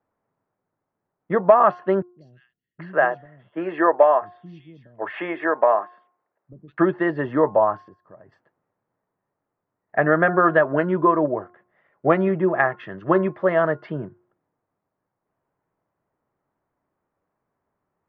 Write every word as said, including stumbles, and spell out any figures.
Your boss thinks that he's your boss or she's your boss. The truth is, is your boss is Christ. And remember that when you go to work, when you do actions, when you play on a team,